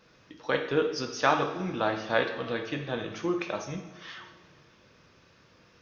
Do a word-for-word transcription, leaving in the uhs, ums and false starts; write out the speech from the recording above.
Die Projekte "Soziale Ungleichheit unter Kindern in Schulklassen"